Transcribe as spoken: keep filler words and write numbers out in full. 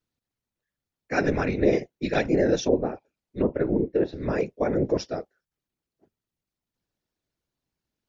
Ca de mariner i galliner de soldat, no preguntes mai quant han costat.